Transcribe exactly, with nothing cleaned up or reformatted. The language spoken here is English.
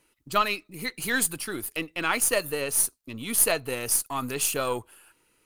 Johnny, here, here's the truth. And and I said this, and you said this on this show